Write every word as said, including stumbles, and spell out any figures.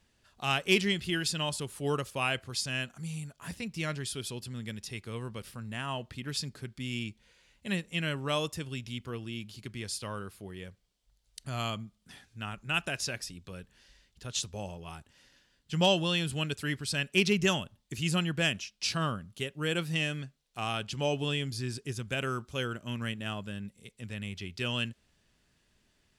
Uh, Adrian Peterson also four to five percent. I mean, I think DeAndre Swift's ultimately going to take over, but for now, Peterson could be in a in a relatively deeper league. He could be a starter for you. Um, not not that sexy, but he touched the ball a lot. Jamal Williams one to three percent. A J Dillon, if he's on your bench, churn, get rid of him. Uh, Jamal Williams is is a better player to own right now than than A J Dillon.